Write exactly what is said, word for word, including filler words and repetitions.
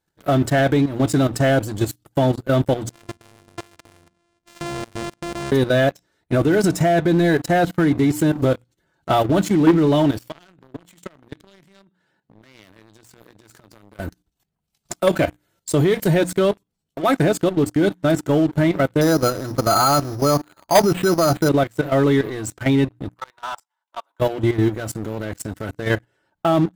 untabbing, and once it untabs, it just folds, unfolds. That, you know, there is a tab in there. It tabs pretty decent, but uh, once you leave it alone, it's fine. But once you start manipulating him, man, it just it just comes undone. Okay, so here's the head sculpt. I like the head sculpt. Looks good. Nice gold paint right there, the, and for the eyes as well. All the silver, I said, like I said earlier, is painted. It's very nice. The gold, you got some gold accents right there. Um,